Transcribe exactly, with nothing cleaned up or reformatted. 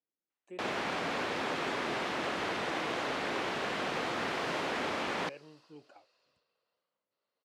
Govern local.